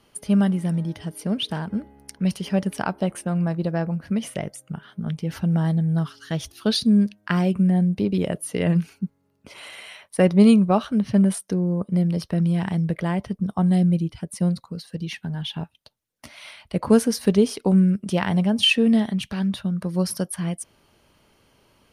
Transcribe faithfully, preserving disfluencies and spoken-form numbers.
Das Thema dieser Meditation starten, möchte ich heute zur Abwechslung mal wieder Werbung für mich selbst machen und dir von meinem noch recht frischen eigenen Baby erzählen. Seit wenigen Wochen findest du nämlich bei mir einen begleiteten Online-Meditationskurs für die Schwangerschaft. Der Kurs ist für dich, um dir eine ganz schöne, entspannte und bewusste Zeit